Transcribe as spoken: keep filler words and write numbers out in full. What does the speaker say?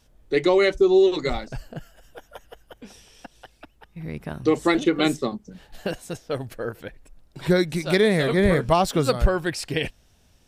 They go after the little guys. Here he comes. So friendship meant something. This is so perfect. Go, get, so, get in here. So get in here. Bosco's This is a on. perfect skit.